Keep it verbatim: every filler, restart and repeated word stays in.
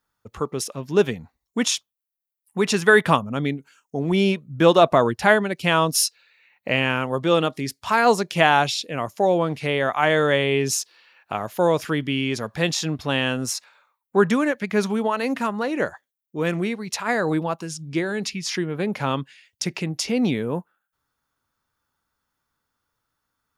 the purpose of living, which which is very common. I mean, when we build up our retirement accounts and we're building up these piles of cash in our four oh one k, our I R As, our four oh three Bs, our pension plans, we're doing it because we want income later. When we retire, we want this guaranteed stream of income to continue